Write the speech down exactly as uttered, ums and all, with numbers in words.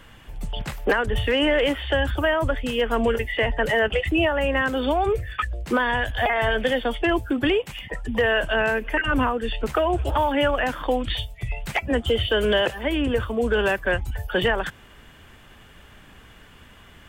Nou, de sfeer is uh, geweldig hier, moet ik zeggen. En dat ligt niet alleen aan de zon, maar uh, er is al veel publiek. De uh, kraamhouders verkopen al heel erg goed. En het is een uh, hele gemoedelijke, gezellige